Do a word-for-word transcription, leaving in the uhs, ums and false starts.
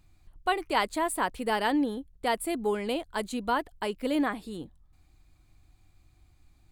पण त्याच्या साथीदारांनी त्याचे बोलणे अजिबात ऐकले नाही.